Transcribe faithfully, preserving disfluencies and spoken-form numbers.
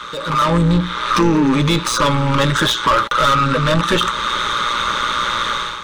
Now we need to edit some manifest part, and the manifest